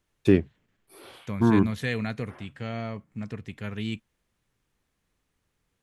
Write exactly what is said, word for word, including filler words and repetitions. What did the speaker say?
Sí. Entonces, Mm, no sé, una tortica, una tortica rica